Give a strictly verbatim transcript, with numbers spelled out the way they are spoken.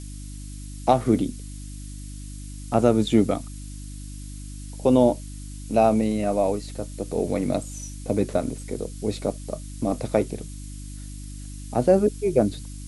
アフリ、麻布十番。このラーメン屋は美味しかったと思います。食べたんですけど、美味しかった。まあ高いけど。麻布十番ちょっと